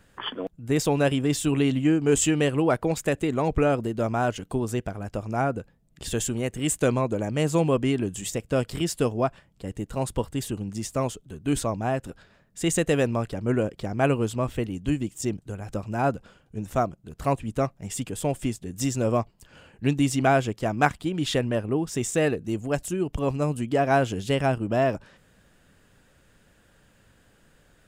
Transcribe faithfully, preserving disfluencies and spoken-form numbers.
Dès son arrivée sur les lieux, M. Merlot a constaté l'ampleur des dommages causés par la tornade. Il se souvient tristement de la maison mobile du secteur Christ-Roi qui a été transportée sur une distance de deux cents mètres. C'est cet événement qui a, qui a malheureusement fait les deux victimes de la tornade, une femme de trente-huit ans ainsi que son fils de dix-neuf ans. L'une des images qui a marqué Michel Merlot, c'est celle des voitures provenant du garage Gérard Hubert